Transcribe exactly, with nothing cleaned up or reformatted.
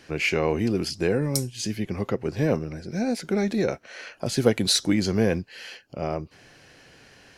a show. He lives there. I'll see if you can hook up with him. And I said, yeah, that's a good idea. I'll see if I can squeeze him in. Um,